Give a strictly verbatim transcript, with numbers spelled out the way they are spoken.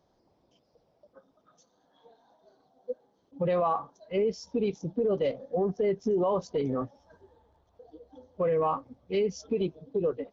これは エースクリップ Pro で音声通話をしています。これは エースクリップ Pro で